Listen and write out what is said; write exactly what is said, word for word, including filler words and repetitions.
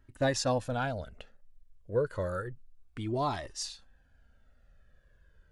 Make thyself an island. Work hard, be wise.